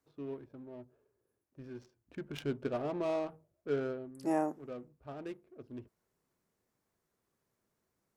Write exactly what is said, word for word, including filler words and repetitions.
so, ich sag mal, dieses typische Drama ähm, ja. oder Panik, also nicht